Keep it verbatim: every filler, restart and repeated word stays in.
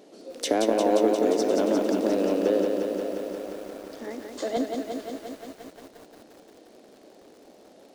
Traveling all over the place, but I'm not complaining one bit. Alright, go ahead.